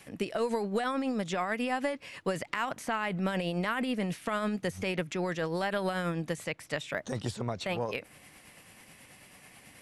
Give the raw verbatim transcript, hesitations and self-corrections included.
The overwhelming majority of it was outside money, not even from the state of Georgia, let alone the sixth district. Thank you so much. Thank well, you.